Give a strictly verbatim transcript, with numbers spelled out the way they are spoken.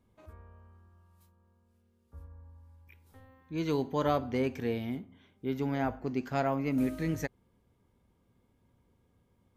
ये जो ऊपर आप देख रहे हैं, ये जो मैं आपको दिखा रहा हूँ, ये मीटरिंग से